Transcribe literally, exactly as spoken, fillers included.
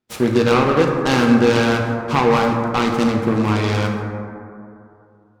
will get out of it, and uh, how I, I can improve my uh,